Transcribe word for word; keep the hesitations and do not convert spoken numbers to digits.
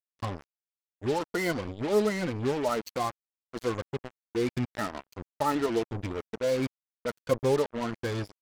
home. Your family, your land, and your livestock deserve a they can count on. So find your local dealer today. That's Kubota Orange Days.